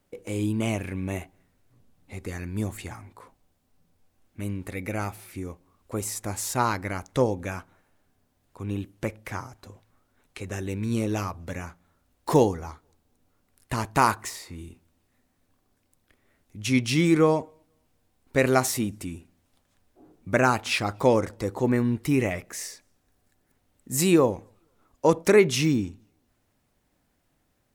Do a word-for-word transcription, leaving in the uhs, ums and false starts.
è inerme ed è al mio fianco, mentre graffio questa sagra toga con il peccato che dalle mie labbra cola. Tataxi. Gigiro per la City, braccia corte come un T-Rex. Zio, ho tre G.